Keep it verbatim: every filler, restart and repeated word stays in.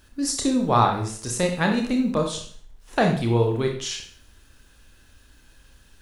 was too wise to say anything but, "Thank you, old witch."